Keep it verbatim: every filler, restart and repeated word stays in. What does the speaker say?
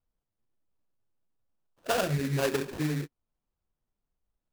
Ah, il maledetti